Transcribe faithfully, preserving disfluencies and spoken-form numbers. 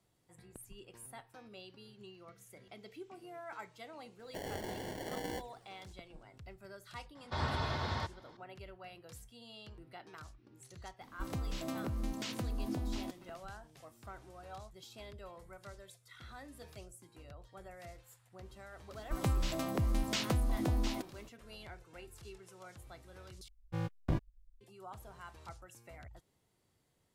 D C except for maybe New York City. And the people here are generally really friendly, helpful, and genuine. And for those hiking enthusiasts, people that want to get away and go skiing, we've got mountains. We've got the Appalachian Mountains, usually get to Shenandoah or Front Royal, the Shenandoah River. There's tons of things to do, whether it's winter, whatever season. Aspen and Wintergreen are great ski resorts, like literally. You also have Harper's Ferry.